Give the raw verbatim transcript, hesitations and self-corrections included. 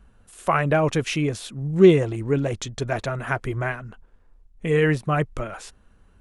Find out if she is really related to that unhappy man. Here is my purse.